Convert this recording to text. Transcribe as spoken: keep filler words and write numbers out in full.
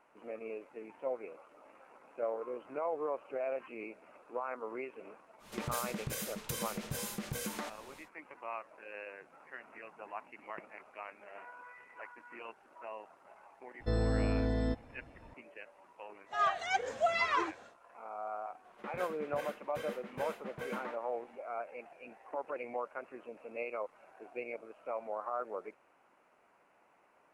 as many as the Soviets. So there's no real strategy, rhyme, or reason behind it except for money. Uh, what do you think about the current deals that Lockheed Martin has gotten, uh, like the deal to sell forty-four uh, F sixteen jets to Poland? Uh, I don't really know much about that, but most of it's behind the whole uh, in, incorporating more countries into NATO is being able to sell more hardware.